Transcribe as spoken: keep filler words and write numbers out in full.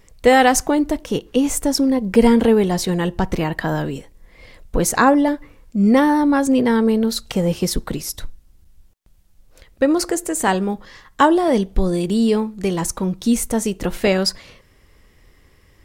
te darás cuenta que esta es una gran revelación al patriarca David, pues habla nada más ni nada menos que de Jesucristo. Vemos que este salmo habla del poderío, de las conquistas y trofeos